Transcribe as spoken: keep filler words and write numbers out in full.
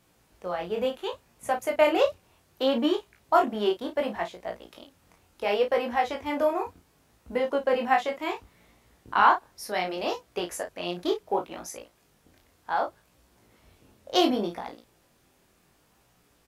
तो आइए देखें, सबसे पहले ए बी और बी ए की परिभाषिता देखें। क्या ये परिभाषित हैं दोनों? बिल्कुल परिभाषित हैं, आप स्वयं इन्हें देख सकते हैं इनकी कोटियों से। अब ए बी निकालिए।